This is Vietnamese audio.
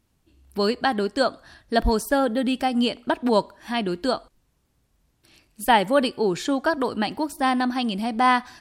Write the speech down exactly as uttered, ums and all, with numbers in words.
Với ba đối tượng, lập hồ sơ đưa đi cai nghiện bắt buộc hai đối tượng. Giải vô địch ủ su các đội mạnh quốc gia năm hai không hai ba